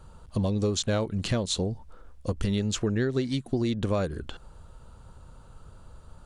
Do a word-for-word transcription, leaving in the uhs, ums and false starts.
Among those now in council, opinions were nearly equally divided.